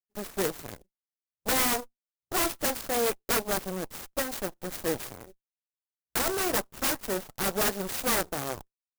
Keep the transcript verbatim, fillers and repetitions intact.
decision. Well, let's just say it was an expensive decision. I made a purchase I wasn't sure about,